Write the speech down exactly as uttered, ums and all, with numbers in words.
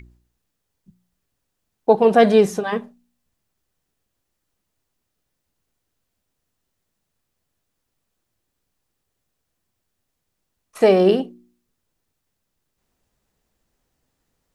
Por conta disso, né? Sei.